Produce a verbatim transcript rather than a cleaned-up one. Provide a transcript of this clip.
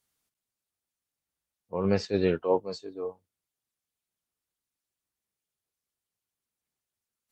कौन मैसेज है? Top message हो?